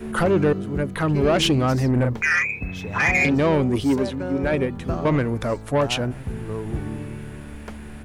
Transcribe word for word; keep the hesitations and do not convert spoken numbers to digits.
creditors would have come rushing on him and have known that he was reunited to a woman without fortune.